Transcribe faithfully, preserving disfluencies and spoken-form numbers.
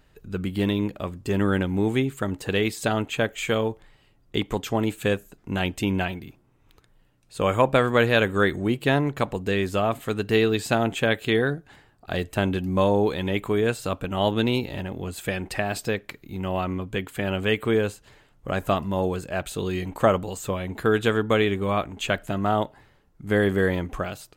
the beginning of Dinner and a Movie from today's Soundcheck show, April twenty-fifth, nineteen ninety. So I hope everybody had a great weekend, couple days off for the daily Soundcheck here. I attended Mo and Aqueous up in Albany, and it was fantastic. You know, I'm a big fan of Aqueous, but I thought Mo was absolutely incredible. So I encourage everybody to go out and check them out. Very, very impressed.